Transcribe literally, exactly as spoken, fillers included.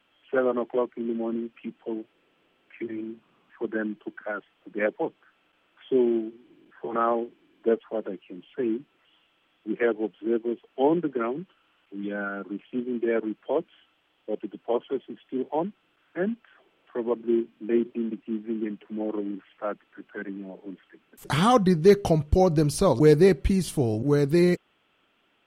seven o'clock in the morning, people queuing for them to pass to the airport. So for now, that's what I can say. We have observers on the ground. We are receiving their reports, but the process is still on. And probably late in the evening and tomorrow we'll start preparing our own statements. How did they comport themselves? Were they peaceful? Were they